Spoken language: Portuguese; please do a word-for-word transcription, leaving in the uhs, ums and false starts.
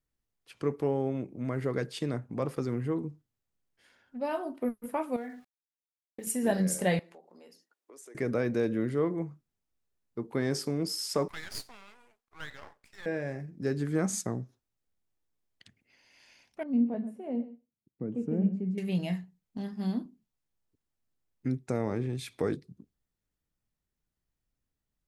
Te propor um- uma jogatina. Bora fazer um jogo? Vamos, por favor. Precisando É, distrair um pouco mesmo. você quer dar a ideia de um jogo? Eu conheço um, só conheço um legal que é de adivinhação. Pra mim pode ser. O Pode que que a ser? gente adivinha? Uhum. Então, a gente pode.